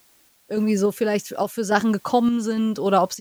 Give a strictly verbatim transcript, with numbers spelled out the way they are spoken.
irgendwie so vielleicht auch für Sachen gekommen sind oder ob sie